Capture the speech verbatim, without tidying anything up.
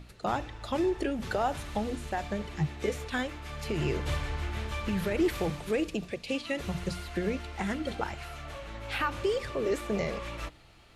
God coming through God's own servant at this time to you. Be ready for great impartation of the Spirit and life. Happy listening.